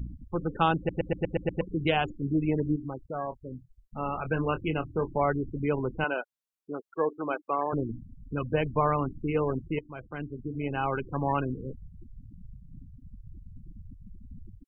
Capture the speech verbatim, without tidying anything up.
put the content to guests and do the interviews myself. And uh, I've been lucky enough so far just to be able to kind of, you know, scroll through my phone and, you know, beg, borrow, and steal and see if my friends will give me an hour to come on and